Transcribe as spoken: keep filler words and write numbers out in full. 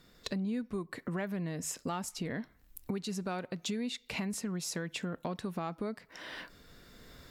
a new book, Ravenous, last year, which is about a Jewish cancer researcher, Otto Warburg,